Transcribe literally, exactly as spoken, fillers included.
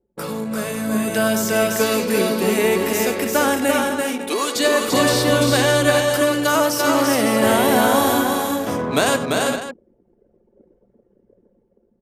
उदासी कभी देख सकता नहीं, तुझे खुश मैं रखूंगा सोने। मैं मैं